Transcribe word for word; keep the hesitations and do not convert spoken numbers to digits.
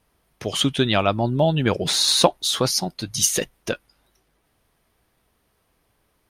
Pour soutenir l'amendement numéro cent soixante-dix-sept.